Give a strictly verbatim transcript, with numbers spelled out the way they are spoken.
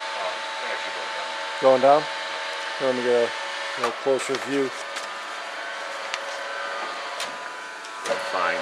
Um, actually going down. Going down? Let me get a little closer view. Fine.